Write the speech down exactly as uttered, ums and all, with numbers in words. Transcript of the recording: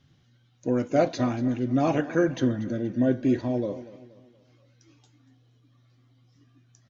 For at that time it had not occurred to him that it might be hollow.